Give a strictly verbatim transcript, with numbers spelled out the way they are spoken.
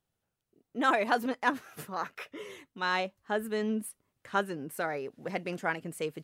No, husband... Oh, fuck. My husband's cousin, sorry, had been trying to conceive for